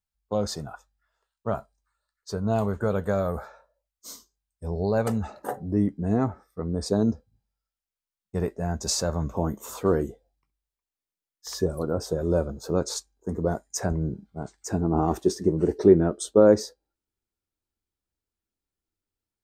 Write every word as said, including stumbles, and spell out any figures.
Close enough. Right, so now we've got to go eleven deep now from this end. Get it down to seven point three. So what did I say, eleven? So let's think about ten, about ten and a half, just to give a bit of clean up space.